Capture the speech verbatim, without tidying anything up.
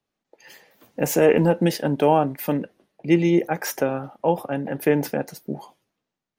Es erinnert mich an Dorn von Lilly Axster, auch ein empfehlenswertes Buch.